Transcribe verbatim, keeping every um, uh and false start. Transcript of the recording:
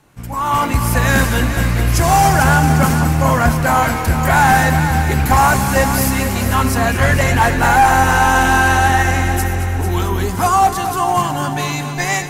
twenty-seven, sure I'm drunk before I start to drive. Get caught lip syncing on Saturday Night Live. Well, we all just wanna be big